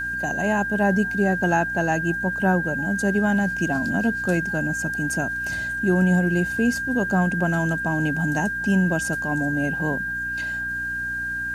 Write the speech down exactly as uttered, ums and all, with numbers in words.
लाई आपराधिक क्रियाकलापका लागि पक्राउ गर्न, जरिवाना तिराउन र कैद गर्न सकिन्छ। यो उनीहरूले फेसबुक अकाउन्ट बनाउन पाउने भन्दा तीन वर्ष कम उमेर हो।